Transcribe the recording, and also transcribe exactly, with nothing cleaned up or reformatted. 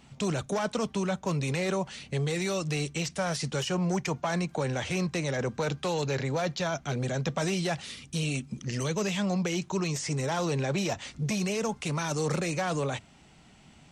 Tula, cuatro tulas con dinero en medio de esta situación, mucho pánico en la gente en el aeropuerto de Riohacha, Almirante Padilla, y luego dejan un vehículo incinerado en la vía, dinero quemado, regado, la